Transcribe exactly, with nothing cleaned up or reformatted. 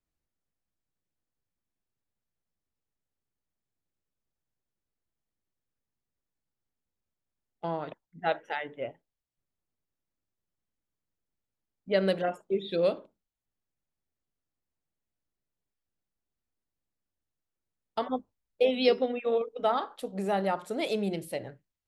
Aa, çok güzel bir tercih. Yanına biraz turşu. Ama ev yapımı yoğurdu da çok güzel yaptığını eminim senin.